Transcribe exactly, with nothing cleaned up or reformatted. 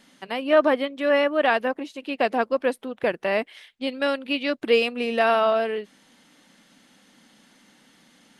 है ना। यह भजन जो है वो राधा कृष्ण की कथा को प्रस्तुत करता है, जिनमें उनकी जो प्रेम लीला और